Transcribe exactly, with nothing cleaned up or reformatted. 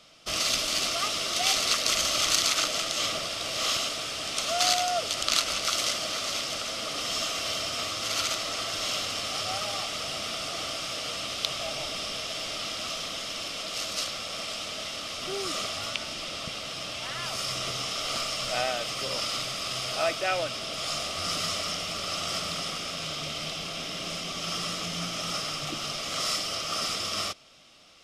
I like that one.